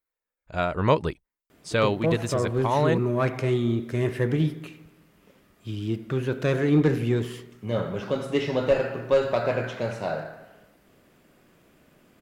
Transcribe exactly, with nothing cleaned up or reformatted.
uh, remotely. So we did this as a call-in. Não há quem, quem a fabrique e depois a terra embreviou-se. Não, mas quando se deixa uma terra de propósito para a terra descansar.